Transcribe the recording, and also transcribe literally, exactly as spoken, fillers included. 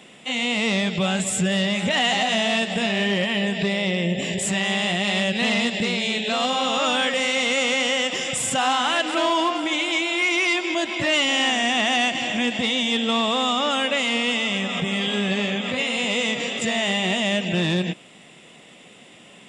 बस है दर्द सैन दिलोड़े सानू मीमते दिलोड़े दिल बेचैन